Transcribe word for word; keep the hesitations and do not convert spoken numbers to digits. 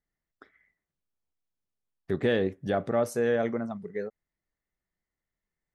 ¿Tú qué? ¿Ya probaste algunas hamburguesas?